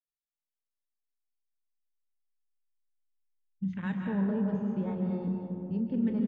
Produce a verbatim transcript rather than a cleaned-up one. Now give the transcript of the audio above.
مش عارفة والله، بس يعني يمكن من